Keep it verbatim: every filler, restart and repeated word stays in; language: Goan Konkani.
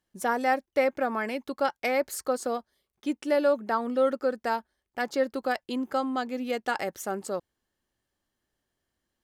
जाल्यार ते प्रमाणे तुका एप्स कसो, कितले लोक डावनलोड करता, ताचेर तुका इनकम मागीर येता एप्सांचो.